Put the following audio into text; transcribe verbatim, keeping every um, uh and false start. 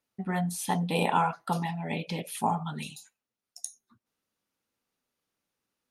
Remembrance Sunday are commemorated formally.